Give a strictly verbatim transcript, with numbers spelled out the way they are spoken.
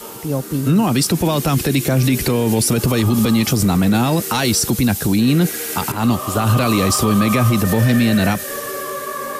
Etiópii. No a vystupoval tam vtedy každý, kto vo svetovej hudbe niečo znamenal, aj skupina Queen a áno, zahrali aj svoj megahit Bohemian Rhapsody.